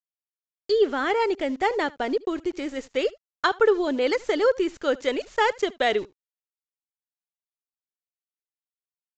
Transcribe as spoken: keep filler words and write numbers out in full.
ఈ వారానికంతా నా పని పూర్తి చేసేస్తే అప్పుడు ఓ నెల సెలవు తీసుకోవచ్చని సార్ చెప్పారు.